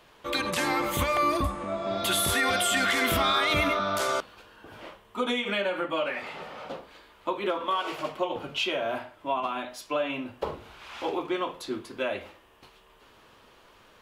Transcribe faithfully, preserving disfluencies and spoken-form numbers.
Good evening, everybody. Hope you don't mind if I pull up a chair while I explain what we've been up to today.